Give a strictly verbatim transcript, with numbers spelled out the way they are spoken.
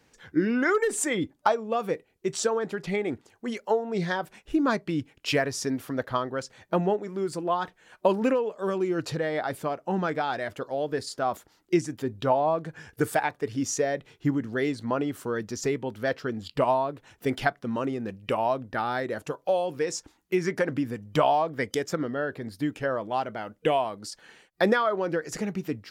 Lunacy! I love it. It's so entertaining. We only have, he might be jettisoned from the Congress, and won't we lose a lot? A little earlier today, I thought, oh my God, after all this stuff, is it the dog? The fact that he said he would raise money for a disabled veteran's dog, then kept the money and the dog died. After all this, is it going to be the dog that gets him? Americans do care a lot about dogs. And now I wonder, is it going to be the